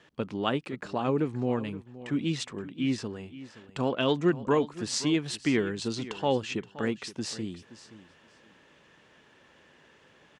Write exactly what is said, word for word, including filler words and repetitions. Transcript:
but like a cloud of morning, to eastward easily. Tall Eldred broke the sea of spears as a tall ship breaks the sea.